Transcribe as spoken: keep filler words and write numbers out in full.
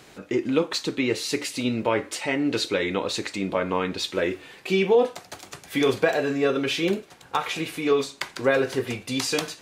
It looks to be a sixteen by ten display, not a sixteen by nine display. Keyboard feels better than the other machine, actually feels relatively decent.